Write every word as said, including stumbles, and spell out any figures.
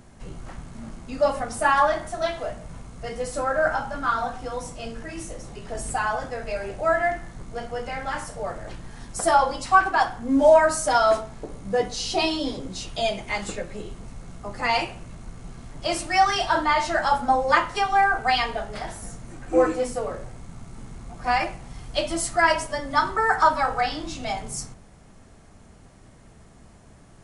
You go from solid to liquid. The disorder of the molecules increases because solid, they're very ordered, liquid, they're less ordered. So we talk about more so the change in entropy, okay, is really a measure of molecular randomness or disorder, okay? It describes the number of arrangements